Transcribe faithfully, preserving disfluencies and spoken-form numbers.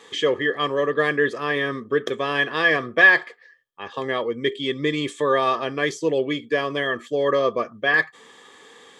Show here on RotoGrinders. I am Britt Devine. I am back. I hung out with Mickey and Minnie for uh, a nice little week down there in Florida, but back